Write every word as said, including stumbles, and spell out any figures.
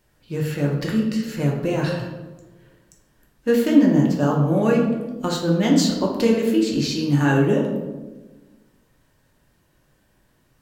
je verdriet verbergen. We vinden het wel mooi als we mensen op televisie zien huilen.